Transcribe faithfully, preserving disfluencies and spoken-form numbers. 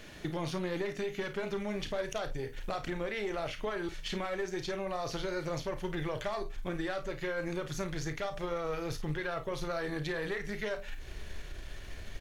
consum electric pentru municipalitate, la primărie, la școli și mai ales, de ce nu, la Asociația de Transport Public Local, unde iată că ne dă peste cap scumpirea costului la energia electrică.